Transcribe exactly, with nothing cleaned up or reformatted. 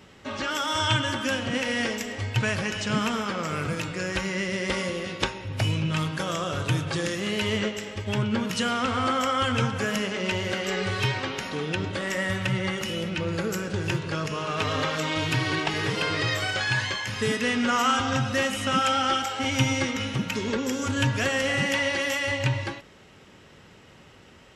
जान गए पहचान गए गुनाहगार जय ओनू जान गए तू एवें उम्र गवाई तेरे नाल दे साथी दूर गए।